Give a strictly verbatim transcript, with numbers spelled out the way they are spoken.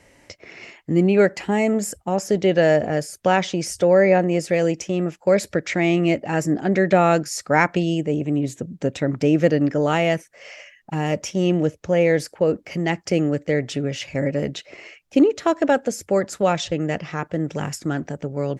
And the New York Times also did a, a splashy story on the Israeli team, of course, portraying it as an underdog, scrappy. They even used the, the term David and Goliath uh, team with players, quote, connecting with their Jewish heritage. Can you talk about the sports washing that happened last month at the World